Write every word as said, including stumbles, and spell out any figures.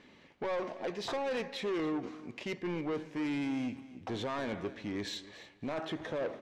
Well, I decided to, keeping with the design of the piece, not to cut